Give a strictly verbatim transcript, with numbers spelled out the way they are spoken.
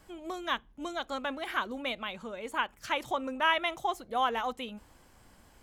มึงอ่ะมึงอ่ะเกินไปมึงหารูเมทใหม่เหยไอ้สัตว์ใครทนมึงได้แม่งโคตรสุดยอดแล้วเอาจริง